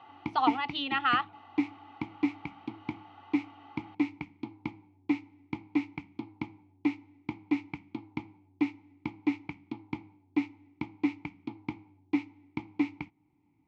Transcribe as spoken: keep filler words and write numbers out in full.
สองนาทีนะคะ